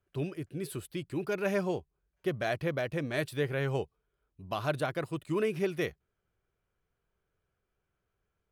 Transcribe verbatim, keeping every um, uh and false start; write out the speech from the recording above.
तुम इतनी सुस्ती क्यों कर रहे हो कि बैठे बैठे मैच देख रहे हो? बाहर जाकर खुद क्यों नहीं खेलते?